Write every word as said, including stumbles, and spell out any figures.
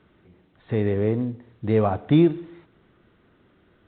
se deben debatir